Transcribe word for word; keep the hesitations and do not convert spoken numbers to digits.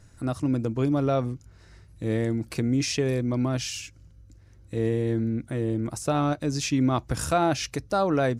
אנחנו מדברים עליו כמי שממש עשה איזושהי מהפכה שקטה אולי